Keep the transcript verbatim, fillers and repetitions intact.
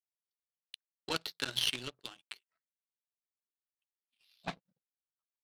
What does she look like?